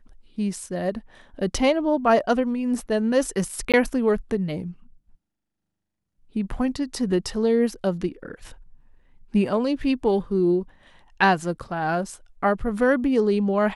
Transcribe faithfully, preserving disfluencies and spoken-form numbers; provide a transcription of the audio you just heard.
he said. Attainable by other means than this is scarcely worth the name. He pointed to the tillers of the earth, the only people who, as a class, are proverbially more